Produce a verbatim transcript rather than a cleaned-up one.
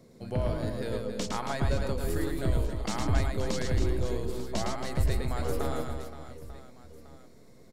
Ball in hell. I might let the freak know. I might go where he goes, or I may take my time.